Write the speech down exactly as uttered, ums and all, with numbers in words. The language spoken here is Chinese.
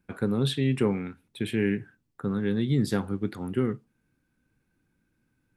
可能是一种，就是可能人的印象会不同，就是